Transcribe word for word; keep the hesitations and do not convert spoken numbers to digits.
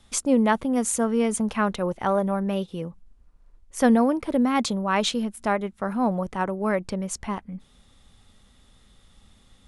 Reese knew nothing of Sylvia's encounter with Eleanor Mayhew, so no one could imagine why she had started for home without a word to Miss Patten.